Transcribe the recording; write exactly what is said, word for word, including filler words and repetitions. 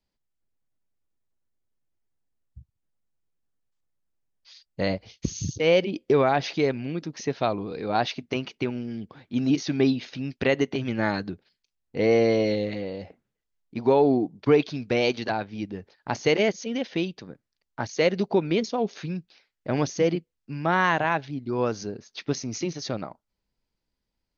É, série, eu acho que é muito o que você falou. Eu acho que tem que ter um início, meio e fim pré-determinado. É igual o Breaking Bad da vida. A série é sem defeito, velho. A série do começo ao fim é uma série maravilhosa, tipo assim, sensacional.